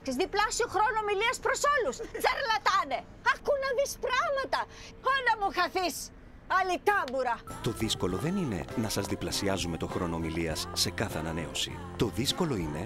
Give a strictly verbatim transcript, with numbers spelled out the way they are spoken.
Έχεις διπλάσιο χρόνο ομιλίας προς όλους. Τσαρλατάνε. Άκου να δεις πράγματα. Όλα μου χαθείς. Άλλη τάμπουρα. Το δύσκολο δεν είναι να σας διπλασιάζουμε το χρόνο ομιλίας σε κάθε ανανέωση. Το δύσκολο είναι